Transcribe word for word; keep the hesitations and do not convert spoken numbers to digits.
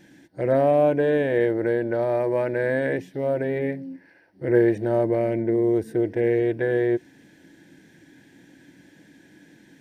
Radhe Vrindavaneshwari Vrishna Bandhu Sute Devi.